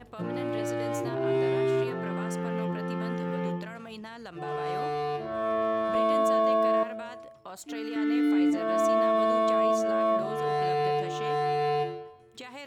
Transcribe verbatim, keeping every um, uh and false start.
Permanent રેસિડેન્સના આંતરરાષ્ટ્રીય પ્રવાસ પરનો પ્રતિબંધ વધુ ત્રણ મહિના લંબાવાયો. બ્રિટન સાથે કરાર બાદ ઓસ્ટ્રેલિયાને ફાઇઝર રસીના વધુ ચાળીસ લાખ ડોઝ ઉપલબ્ધ થશે. જાહેર